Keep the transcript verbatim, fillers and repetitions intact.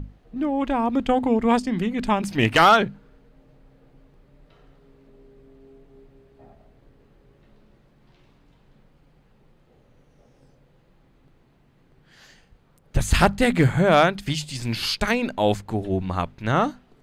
No, der arme Doggo, du hast ihm wehgetan, ist mir egal. Das hat der gehört, wie ich diesen Stein aufgehoben habe, ne?